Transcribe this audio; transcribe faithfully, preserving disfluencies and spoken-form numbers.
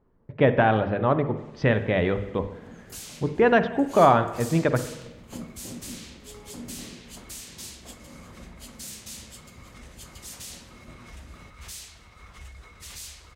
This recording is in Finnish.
Kaikkea tällaisia, ne on niinku selkeä juttu. Mut tietääks kukaan, että minkä takia...